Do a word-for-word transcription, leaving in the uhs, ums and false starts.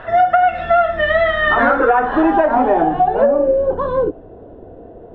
আমরা তো রাজপুরী চাইছিলেন।